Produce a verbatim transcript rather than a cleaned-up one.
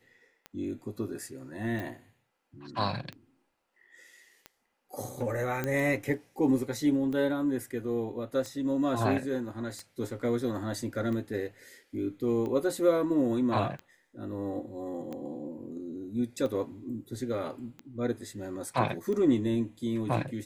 いうことですよね。うん、はい。これはね、結構難しい問題なんですけど、私もまあ消はい。費税の話と社会保障の話に絡めて言うと、私はもう今、はい。あの、お言っちゃうと年がバレてしまいますけど、はい。フルに年金を受はい。給